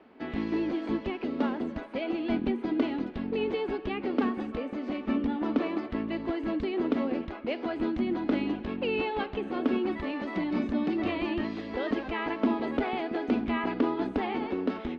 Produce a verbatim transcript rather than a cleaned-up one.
Me diz o que é que eu faço, se ele lê pensamento. Me diz o que é que eu faço, desse jeito não aguento. Ver coisa onde não foi, ver coisa onde não tem. E eu aqui sozinha, sem você não sou ninguém. Tô de cara com você, tô de cara com você.